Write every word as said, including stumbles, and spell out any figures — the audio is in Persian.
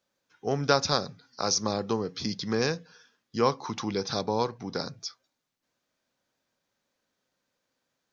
عمدتاً از مردم پیگمه یا کوتوله تبار بودند.